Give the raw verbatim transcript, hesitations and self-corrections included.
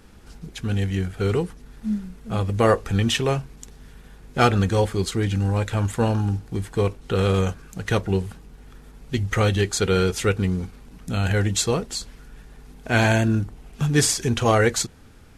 which many of you have heard of, mm. uh, the Burrup Peninsula. Out in the Goldfields region where I come from, we've got uh, a couple of big projects that are threatening uh, heritage sites. And this entire exercise